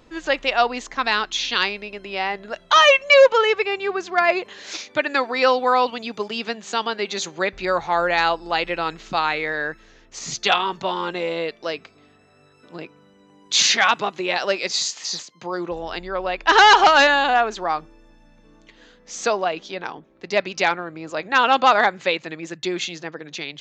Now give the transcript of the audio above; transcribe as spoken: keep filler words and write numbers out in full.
It's like they always come out shining in the end. Like, I knew believing in you was right. But in the real world, when you believe in someone, they just rip your heart out, light it on fire, stomp on it, like, like, chop up the, like, it's just, it's just brutal. And you're like, oh, yeah, I was wrong. So, like, you know, the Debbie Downer in me is like, no, don't bother having faith in him. He's a douche. He's never going to change.